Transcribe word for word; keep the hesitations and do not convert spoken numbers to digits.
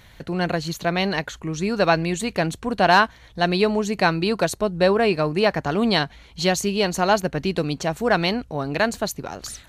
Un enregistrament exclusiu de Bad Music ens portarà la millor música en viu que es pot veure i gaudir a Catalunya, ja sigui en sales de petit o mitjà aforament o en grans festivals.